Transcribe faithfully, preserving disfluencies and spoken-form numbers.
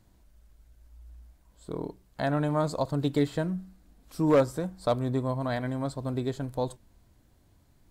so anonymous authentication true আছে, so আপনি যদি কখনো অ্যানোনিমাস অথেন্টিকেশন ফলস